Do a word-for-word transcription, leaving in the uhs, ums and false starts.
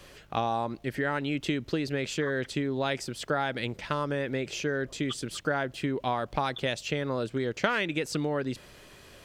Um, if you're on YouTube, please make sure to like, subscribe, and comment. Make sure to subscribe to our podcast channel as we are trying to get some more of these